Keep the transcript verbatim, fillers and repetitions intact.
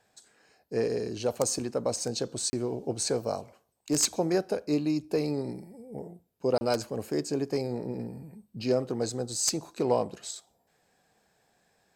é, já facilita bastante, é possível observá-lo. Esse cometa, ele tem, por análise que foram feitas, ele tem um diâmetro mais ou menos de cinco quilômetros.